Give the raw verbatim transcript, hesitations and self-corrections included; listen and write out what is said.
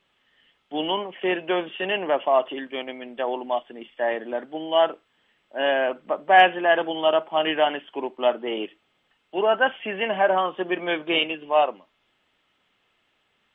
bunun Firdevsinin vəfatı il dönümündə olmasını istəyirlər. Bunlar, e, bəziləri bunlara paniranis qruplar deyir. Burada sizin hər hansı bir mövqeyiniz varmı?